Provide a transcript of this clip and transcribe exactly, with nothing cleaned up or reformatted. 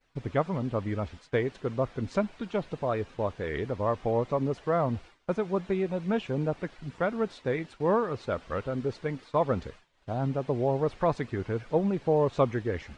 But the government of the United States could not consent to justify its blockade of our ports on this ground, as it would be an admission that the Confederate States were a separate and distinct sovereignty, and that the war was prosecuted only for subjugation.